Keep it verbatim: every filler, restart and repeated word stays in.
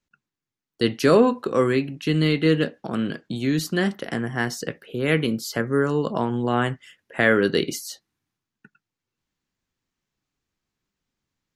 The joke originated on Usenet and has appeared in several online parodies.